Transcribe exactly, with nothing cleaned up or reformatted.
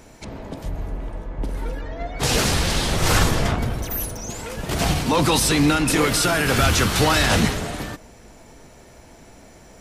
Locals seem none too excited about your plan.